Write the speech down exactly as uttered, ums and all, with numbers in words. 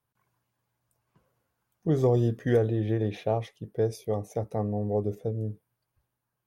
Vous auriez pu alléger les charges qui pèsent sur un certain nombre de familles.